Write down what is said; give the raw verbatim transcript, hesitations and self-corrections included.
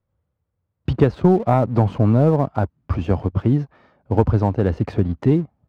Picasso a, dans son œuvre, à plusieurs reprises, représenté la sexualité